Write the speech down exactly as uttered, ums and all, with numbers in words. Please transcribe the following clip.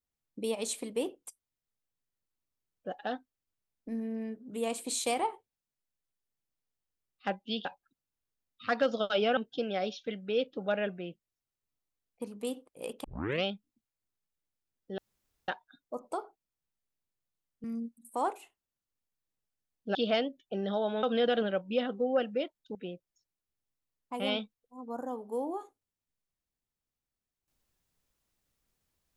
بيعيش في البيت؟ لا. مم، بيعيش في الشارع؟ هديك حاجة صغيرة ممكن يعيش في البيت وبره البيت. في البيت آه، ك- لا. قطة؟ مم، فار؟ لا في هند ان هو ماما بنقدر نربيها جوه البيت وبيت. حاجة ها. بره وجوه.